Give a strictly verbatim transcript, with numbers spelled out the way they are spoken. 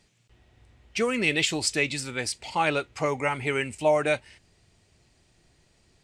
During the initial stages of this pilot program here in Florida,